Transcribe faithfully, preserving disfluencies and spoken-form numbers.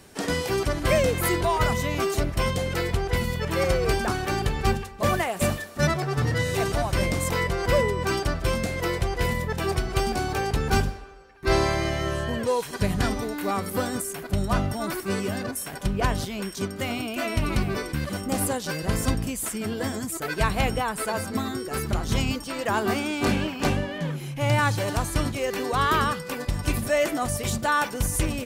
Ih, simbora, gente! Eita! Vamos nessa! É bom dessa! Uh! O novo Pernambuco avança com a confiança que a gente tem nessa geração que se lança e arregaça as mangas pra gente ir além. É a geração de Eduardo que fez nosso estado se